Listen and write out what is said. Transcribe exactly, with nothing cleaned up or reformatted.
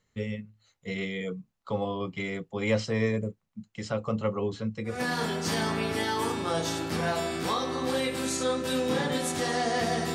eh, como que podía ser quizás contraproducente que